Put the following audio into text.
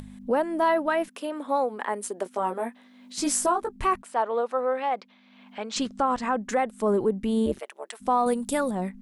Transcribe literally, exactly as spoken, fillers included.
"When thy wife came home," answered the farmer, "she saw the pack saddle over her head, and she thought how dreadful it would be if it were to fall and kill her.